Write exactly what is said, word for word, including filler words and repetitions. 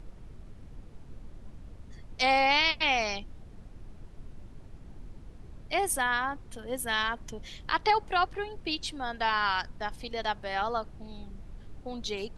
É, exato, exato. Até o próprio impeachment da, da filha da Bella com, com o Jacob